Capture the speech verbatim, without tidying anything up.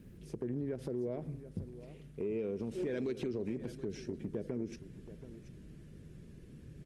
qui s'appelle Universal War. Et euh, j'en suis à la moitié aujourd'hui parce que je suis occupé à plein d'autres choses.